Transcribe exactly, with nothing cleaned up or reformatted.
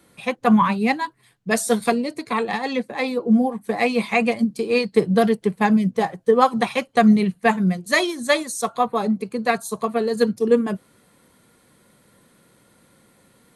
حتة معينة، بس خليتك على الأقل في أي أمور، في أي حاجة أنت إيه تقدري تفهمي، أنت واخدة حتة من الفهم، زي زي الثقافة. أنت كده الثقافة لازم تلم